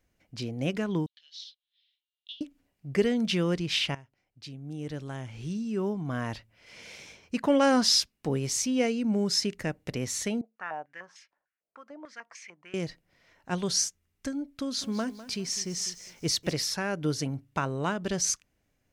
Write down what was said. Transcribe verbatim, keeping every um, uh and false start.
de Nega Lucas, e Grande Orixá, de Mirla Riomar. E com as poesia e música apresentadas, podemos acceder a los tantos matices expressados em palavras